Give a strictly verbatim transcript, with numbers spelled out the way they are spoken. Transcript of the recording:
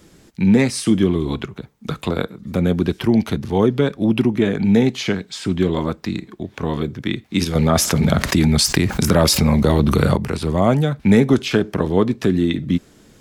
ne sudjeluju udruge. Dakle, da ne bude trunke dvojbe, udruge neće sudjelovati u provedbi izvan nastavne aktivnosti zdravstvenog odgoja i obrazovanja, nego će provoditelji biti